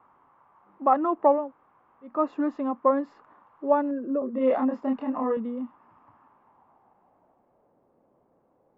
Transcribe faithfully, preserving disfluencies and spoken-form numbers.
But no problem, because real Singaporeans, one look they understand can already.